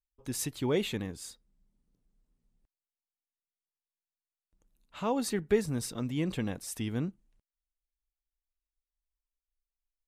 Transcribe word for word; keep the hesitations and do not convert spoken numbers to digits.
the situation is. How is your business on the internet, Stephen?